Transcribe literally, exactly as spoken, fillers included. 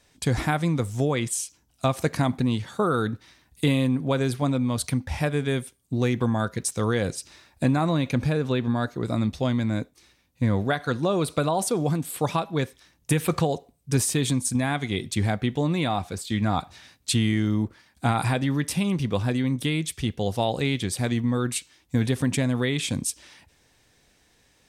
to having the voice of the company heard in what is one of the most competitive labor markets there is. And not only a competitive labor market with unemployment at, you know, record lows, but also one fraught with difficult decisions to navigate. Do you have people in the office? Do you not? Do you, uh, how do you retain people? How do you engage people of all ages? How do you merge, you know, different generations?